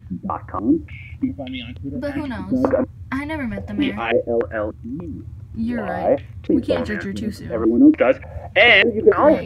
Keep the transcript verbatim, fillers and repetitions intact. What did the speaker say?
dot com. You can find me on Twitter. But who knows? I never met the mayor. I L L E. You're right. We can't judge her too soon. Everyone else does. And you can also